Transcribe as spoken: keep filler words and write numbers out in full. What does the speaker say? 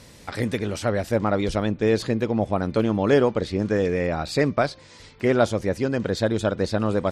La gente que lo sabe hacer maravillosamente es gente como Juan Antonio Molero, presidente de, de ASEMPAS, que es la Asociación de Empresarios Artesanos de